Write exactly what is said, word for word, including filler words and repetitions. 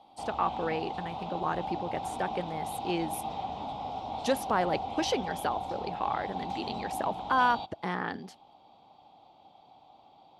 to operate, and I think a lot of people get stuck in this, is just by like pushing yourself really hard and then beating yourself up and